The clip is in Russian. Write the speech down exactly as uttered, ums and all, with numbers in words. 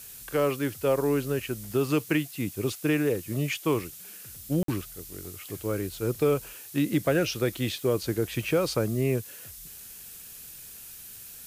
каждый второй, значит, да запретить, расстрелять, уничтожить. Ужас какой-то, что творится. Это... И, и понятно, что такие ситуации, как сейчас, они...